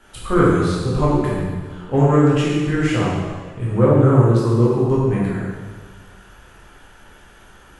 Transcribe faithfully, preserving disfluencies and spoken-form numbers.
Curtis, the publican, owner of the cheap beer shop, and well known as the local bookmaker.